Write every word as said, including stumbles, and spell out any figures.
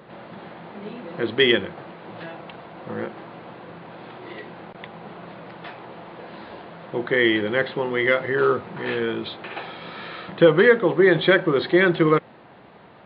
There's B in it. Alright. Okay, the next one we got here is to have vehicles being checked with a scan tool